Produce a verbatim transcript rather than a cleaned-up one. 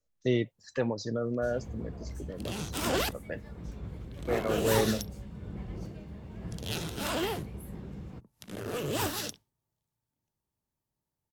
Sí, pues te emocionas más, te metes como más en el papel. Pero bueno.